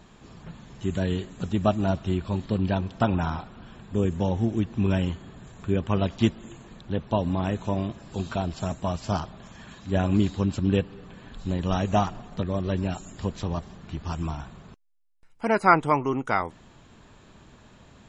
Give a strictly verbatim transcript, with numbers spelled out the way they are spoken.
ที่ได้ปฏิบัติหน้าที่ของตนอย่างตั้งหน้าโดยบ่ฮู้อึดเมื่อยเพื่อภารกิจและเป้าหมายขององค์การสหประชาชาติอย่างมีผลสำเร็จในหลายด้านตลอดระยะทศวรรษที่ผ่านมาพระราชทานทองลุ้นกล่าว